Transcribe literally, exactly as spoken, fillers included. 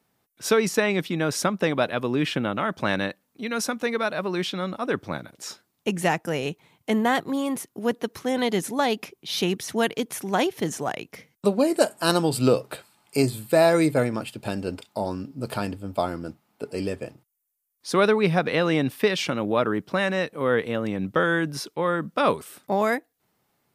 So he's saying if you know something about evolution on our planet, you know something about evolution on other planets. Exactly. And that means what the planet is like shapes what its life is like. The way that animals look is very, very much dependent on the kind of environment that they live in. So whether we have alien fish on a watery planet, or alien birds, or both. Or